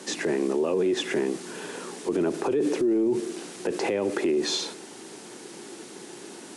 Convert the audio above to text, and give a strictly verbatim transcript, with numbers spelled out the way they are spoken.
string, the low E string. We're going to put it through the tail piece